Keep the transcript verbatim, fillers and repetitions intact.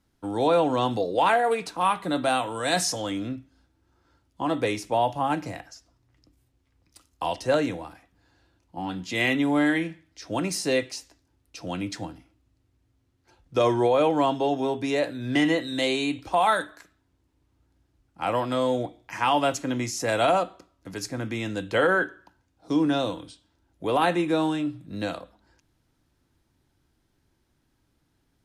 Royal Rumble. Why are we talking about wrestling on a baseball podcast? I'll tell you why. On January twenty-sixth, twenty twenty, the Royal Rumble will be at Minute Maid Park. I don't know how that's going to be set up, if it's going to be in the dirt, who knows? Will I be going? No.